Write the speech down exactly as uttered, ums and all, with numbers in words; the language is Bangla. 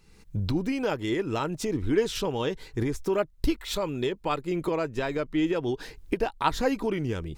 দুদিন আগে লাঞ্চের ভিড়ের সময় রেস্তোরাঁর ঠিক সামনে পার্কিং করার জায়গা পেয়ে যাব এটা আশাই করিনি আমি!